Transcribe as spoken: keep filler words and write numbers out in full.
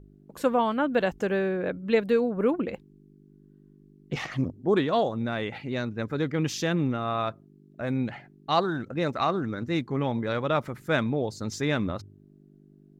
Också varnad, berättar du. Blev du orolig? Både ja och nej egentligen. För att jag kunde känna en all, rent allmänt i Colombia. Jag var där för fem år sedan senast.